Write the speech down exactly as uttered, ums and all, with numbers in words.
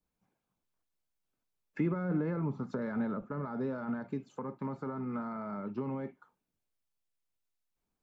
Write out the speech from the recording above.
في بقى اللي هي المسلسلات، يعني الافلام العاديه، يعني اكيد اتفرجت مثلا آه، جون ويك.